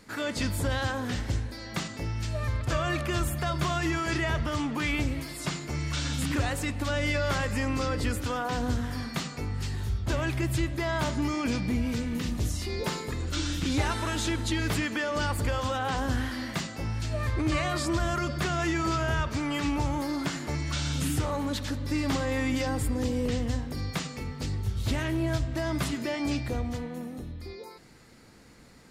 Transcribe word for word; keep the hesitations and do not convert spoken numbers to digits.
Хочется только с тобою рядом быть, скрасить твое одиночество, только тебя одну любить. Я прошепчу тебе ласково, нежно рукою обниму. Солнышко, ты мое ясное, я не отдам тебя никому.